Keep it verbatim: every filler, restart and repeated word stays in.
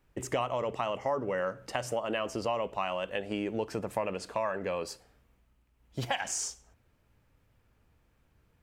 it's got autopilot hardware. Tesla announces autopilot, and he looks at the front of his car and goes, yes!